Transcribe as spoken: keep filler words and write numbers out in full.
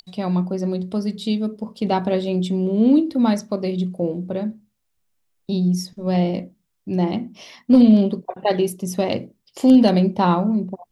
que é uma coisa muito positiva, porque dá para a gente muito mais poder de compra, e isso é, né? No mundo capitalista, isso é fundamental. Então,